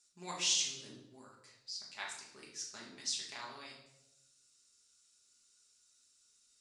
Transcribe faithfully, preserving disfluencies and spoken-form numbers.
More shoe than work, sarcastically exclaimed Mister Galloway.